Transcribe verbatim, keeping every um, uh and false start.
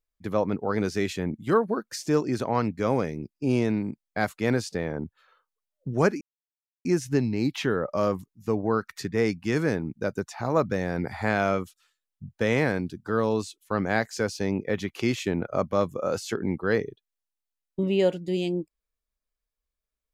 development organization, your work still is ongoing in Afghanistan. What is the nature of the work today, given that the Taliban have banned girls from accessing education above a certain grade? We are doing